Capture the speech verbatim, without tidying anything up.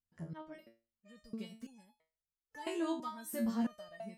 करना पड़ेगा। ऋतु कहती है कई लोग वहां से भारत आ रहे